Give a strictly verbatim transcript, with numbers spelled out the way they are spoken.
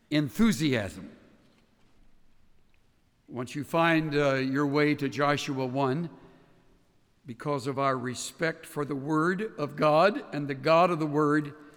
enthusiasm. Once you find uh, your way to Joshua one, because of our respect for the Word of God and the God of the Word,